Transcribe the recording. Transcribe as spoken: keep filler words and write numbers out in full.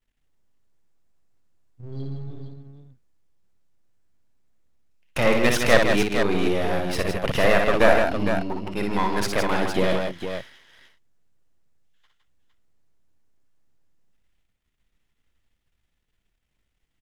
Hmm, kayak nge-scam gitu, iya bisa dipercaya atau enggak? Atau enggak mungkin mau nge-scam aja.